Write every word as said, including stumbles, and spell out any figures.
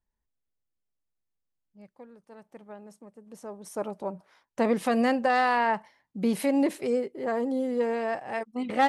هي كل تلات ارباع الناس ماتت بسبب السرطان. طب الفنان ده بيفن في ايه يعني؟ آه، بيغني